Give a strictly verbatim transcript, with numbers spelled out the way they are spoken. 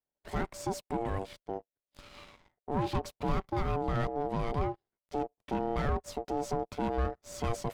praxis beleuchten. Und ich experten einladen werde, die genau zu diesem Thema sehr, sehr